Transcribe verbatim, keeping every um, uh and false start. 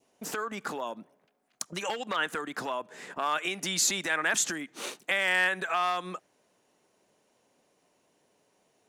thirty Club, the old nine thirty Club uh, in D C down on F Street. And um,